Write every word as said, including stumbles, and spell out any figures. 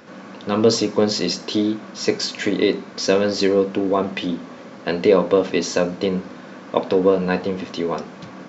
Number sequence is T six three eight seven zero two one P and date of birth is seventeen October nineteen fifty one.